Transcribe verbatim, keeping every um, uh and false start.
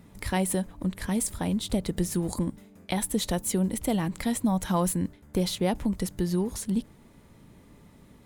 Kreise und kreisfreien Städte besuchen. Erste Station ist der Landkreis Nordhausen. Der Schwerpunkt des Besuchs liegt